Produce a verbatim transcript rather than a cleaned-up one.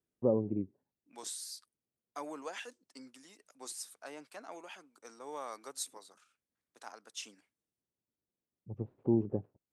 بقى وانجليزي. بص، اول واحد انجليزي، بص ايا كان اول واحد اللي هو جادز فازر بتاع الباتشينو. ما شفتوش ده.